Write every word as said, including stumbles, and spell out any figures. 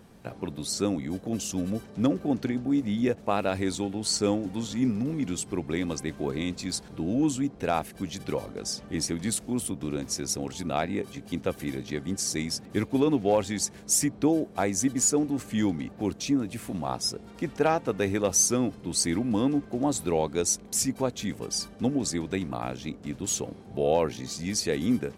A produção e o consumo não contribuiria para a resolução dos inúmeros problemas decorrentes do uso e tráfico de drogas. Em seu discurso durante sessão ordinária de quinta-feira, dia vinte e seis, Herculano Borges citou a exibição do filme Cortina de Fumaça, que trata da relação do ser humano com as drogas psicoativas, no Museu da Imagem e do Som. Borges disse ainda